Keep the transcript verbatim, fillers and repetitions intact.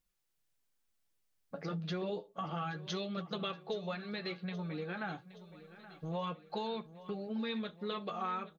मतलब जो, हाँ जो मतलब आपको वन में देखने को मिलेगा ना, वो आपको टू में मतलब आप